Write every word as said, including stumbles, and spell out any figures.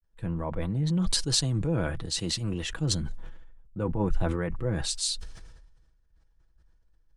Coon robin is not the same bird as his English cousin, though both have red breasts.